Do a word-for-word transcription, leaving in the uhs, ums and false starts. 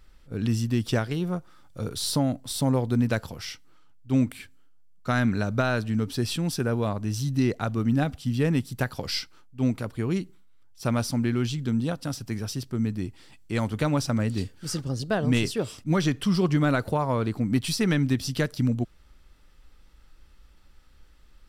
les idées qui arrivent euh, sans, sans leur donner d'accroche. Donc, quand même, la base d'une obsession, c'est d'avoir des idées abominables qui viennent et qui t'accrochent. Donc, a priori, ça m'a semblé logique de me dire, tiens, cet exercice peut m'aider. Et en tout cas, moi, ça m'a aidé. Mais c'est le principal, hein, mais c'est sûr. Moi, j'ai toujours du mal à croire euh, les... Mais tu sais, même des psychiatres qui m'ont beaucoup...